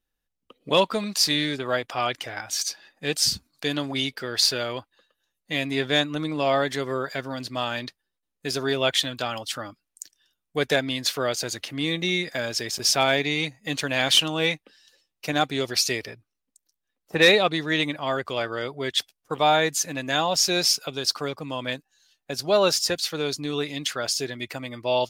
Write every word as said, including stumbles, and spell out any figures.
Welcome to the Right Podcast. It's been a week or so, and the event looming large over everyone's mind is the re-election of Donald Trump. What that means for us as a community, as a society, internationally, cannot be overstated. Today, I'll be reading an article I wrote, which provides an analysis of this critical moment, as well as tips for those newly interested in becoming involved